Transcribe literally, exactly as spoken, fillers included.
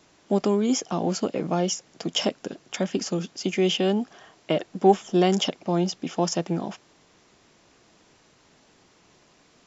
motorists are also advised to check the traffic so situation at both land checkpoints before setting off